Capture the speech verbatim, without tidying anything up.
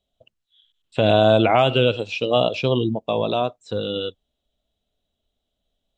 فالعادة شغ- شغل المقاولات